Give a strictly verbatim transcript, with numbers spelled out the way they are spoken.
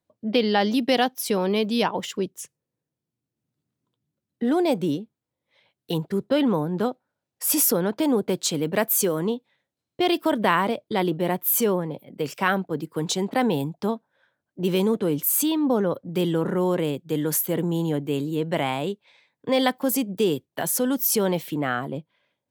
della liberazione di Auschwitz. Lunedì, in tutto il mondo, si sono tenute celebrazioni per ricordare la liberazione del campo di concentramento, divenuto il simbolo dell'orrore dello sterminio degli ebrei nella cosiddetta soluzione finale,